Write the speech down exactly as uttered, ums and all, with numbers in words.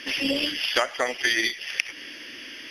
Está comfy.